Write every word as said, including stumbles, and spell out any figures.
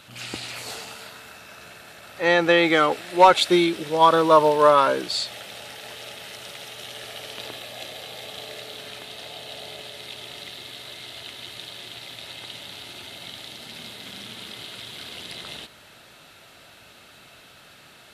And there you go. Watch the water level rise.